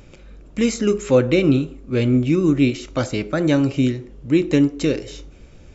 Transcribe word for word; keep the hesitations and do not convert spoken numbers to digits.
Please Look For Dennie when YOU REACH Pasir Panjang Hill Brethren Church